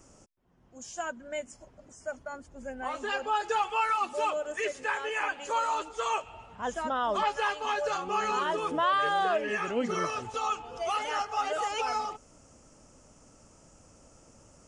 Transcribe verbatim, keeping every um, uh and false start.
Uşad meç sırttan kuzenayın. Azerbaycan var olsun, istemeyen kör olsun. Asmaul. Azerbaycan var olsun, istemeyen kör olsun. Azerbaycan var olsun.